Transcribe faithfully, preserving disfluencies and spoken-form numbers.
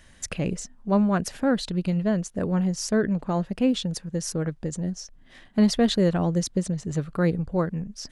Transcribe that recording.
In this case, one wants first to be convinced that one has certain qualifications for this sort of business, and especially that all this business is of great importance.